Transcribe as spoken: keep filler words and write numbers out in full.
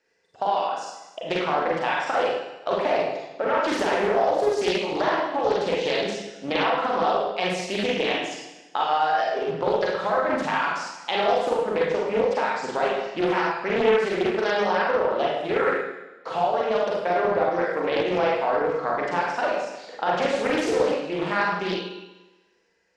Pause. The carbon tax hike. Okay, but not just that, you're also seeing left politicians now come out and speak against uh, both the carbon tax and also provincial fuel taxes, right? You have premiers in Newfoundland and Labrador, like Fury, calling out the federal government for making life harder with carbon tax hikes. Uh, just recently, you have the